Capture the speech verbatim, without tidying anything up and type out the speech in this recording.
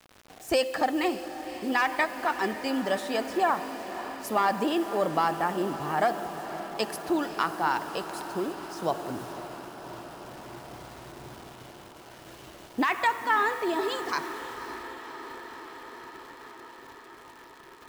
शेखर ने नाटक का अंतिम दृश्य था स्वाधीन और बाधाहीन भारत, एक स्थूल आकार, एक स्थूल स्वप्न। नाटक का अंत यही था।